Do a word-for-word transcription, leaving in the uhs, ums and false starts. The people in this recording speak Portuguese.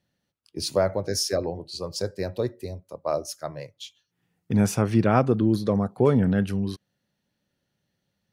Isso vai acontecer ao longo dos anos setenta, oitenta, basicamente. E nessa virada do uso da maconha, né, de um uso